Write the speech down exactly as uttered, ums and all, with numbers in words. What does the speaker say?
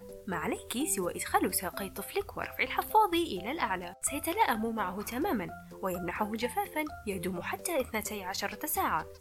ما عليك سوى إدخال ساقي طفلك ورفع الحفاض إلى الأعلى، سيتلائم معه تماما ويمنحه جفافا يدوم حتى اثنتي عشرة ساعة.